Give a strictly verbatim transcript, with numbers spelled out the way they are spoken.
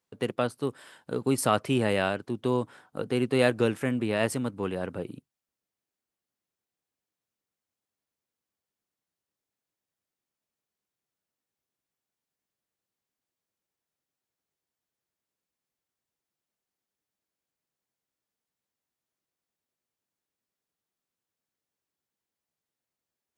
तेरे पास तो अ, कोई साथी है यार, तू तो अ, तेरी तो यार गर्लफ्रेंड भी है, ऐसे मत बोल यार भाई।